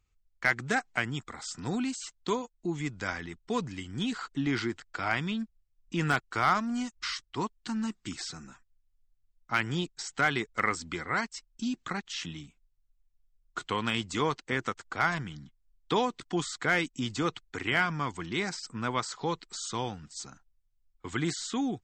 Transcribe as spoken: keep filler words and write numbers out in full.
Когда они проснулись, то увидали, подле них лежит камень, и на камне что-то написано. Они стали разбирать и прочли. «Кто найдет этот камень, тот пускай идет прямо в лес на восход солнца. В лесу